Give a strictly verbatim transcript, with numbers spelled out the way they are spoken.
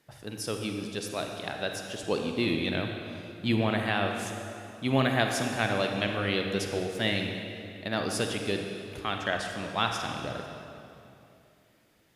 And so he was just like, yeah, that's just what you do, you know? You want to have, you want to have some kind of like memory of this whole thing, and that was such a good contrast from the last time we got it.